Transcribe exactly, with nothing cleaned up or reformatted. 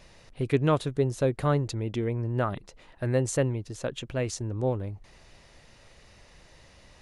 He could not have been so kind to me during the night, and then send me to such a place in the morning.